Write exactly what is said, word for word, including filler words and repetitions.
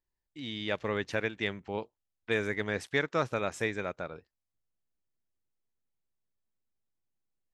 y aprovechar el tiempo desde que me despierto hasta las seis de la tarde.